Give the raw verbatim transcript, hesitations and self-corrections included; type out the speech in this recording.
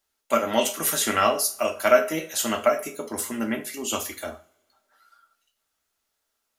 Per a molts professionals, el karate és una pràctica profundament filosòfica.